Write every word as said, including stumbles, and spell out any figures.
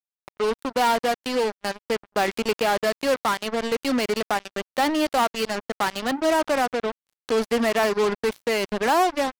रोज सुबह आ जाती हो, नल से बाल्टी लेके आ जाती हूँ और पानी भर लेती हूँ, मेरे लिए पानी बचता नहीं है, तो आप ये नल से पानी मत भरा करा करो। तो उस दिन मेरा गोल्ड फिश से झगड़ा हो गया।